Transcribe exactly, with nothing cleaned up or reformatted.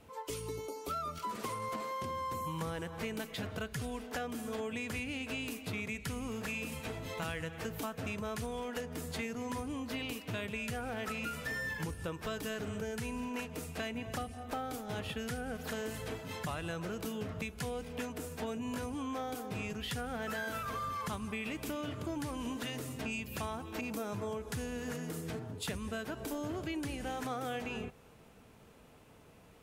മാനത്തെ നക്ഷത്രക്കൂട്ടം നോളി വീകി ചിരി തൂകി താഴത്ത് ഫാത്തിമ മോള് ചെറുമൊഞ്ചിൽ കളിയാടി മുത്തം പകർന്ന് നിന്നി കനിപ്പപ്പ അഷ്റഫ് പല മൃദൂട്ടി പോറ്റും പൊന്നുമ്മ ഇർഷാന അമ്പിളി തോൽക്കും മുഞ്ച് ഈ ഫാത്തിമ മോൾക്ക് ചെമ്പകപ്പൂവിൻ നിറമാണി